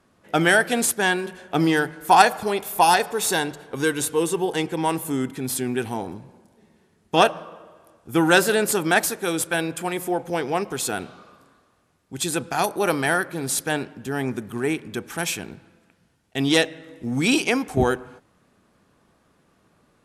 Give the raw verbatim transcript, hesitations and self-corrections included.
Americans spend a mere five point five percent of their disposable income on food consumed at home. But the residents of Mexico spend twenty-four point one percent, which is about what Americans spent during the Great Depression. And yet we import